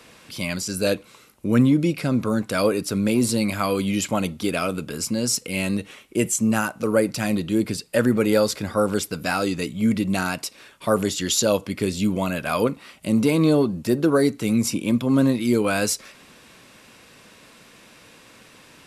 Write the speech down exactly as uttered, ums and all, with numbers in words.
camps is that when you become burnt out, it's amazing how you just want to get out of the business, and it's not the right time to do it because everybody else can harvest the value that you did not harvest yourself because you want it out. And Daniel did the right things. He implemented E O S.